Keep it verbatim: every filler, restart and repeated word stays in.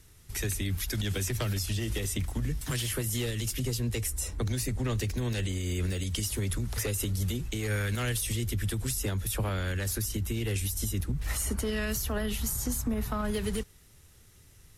Ça s'est plutôt bien passé, enfin le sujet était assez cool. Moi j'ai choisi euh, l'explication de texte. Donc nous c'est cool en techno, on a les on a les questions et tout, c'est assez guidé. Et euh, non là le sujet était plutôt cool, c'est un peu sur euh, la société, la justice et tout. C'était euh, sur la justice, mais enfin il y avait des